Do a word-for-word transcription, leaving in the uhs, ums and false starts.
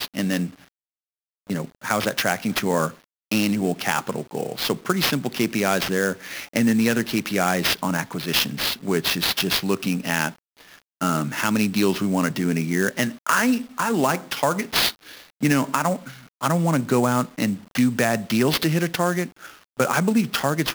And then, you know, how's that tracking to our annual capital goal? So pretty simple K P Is there. And then the other K P Is on acquisitions, which is just looking at um, how many deals we want to do in a year. And I, I like targets. You know, I don't, I don't want to go out and do bad deals to hit a target, but I believe targets